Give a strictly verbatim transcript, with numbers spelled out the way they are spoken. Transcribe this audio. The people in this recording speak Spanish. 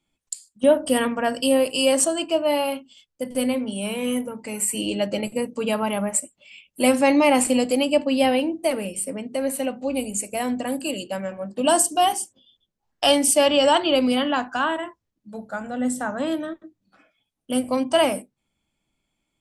Yo quiero, en verdad, y, y eso de que de, de tener miedo, que si lo tiene que pullar varias veces. La enfermera, si lo tiene que pullar veinte veces, veinte veces lo puñan y se quedan tranquilitas, mi amor. Tú las ves en seriedad y le miran la cara, buscándole esa vena. Le encontré.